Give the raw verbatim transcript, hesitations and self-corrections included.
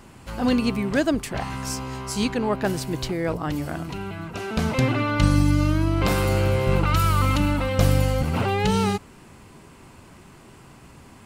I'm going to give you rhythm tracks so you can work on this material on your own.